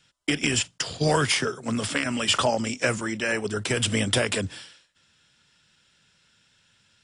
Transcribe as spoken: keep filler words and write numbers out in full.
It is torture when the families call me every day with their kids being taken.